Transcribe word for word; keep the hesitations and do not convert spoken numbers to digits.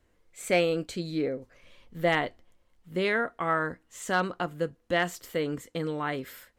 saying to you that there are some of the best things in life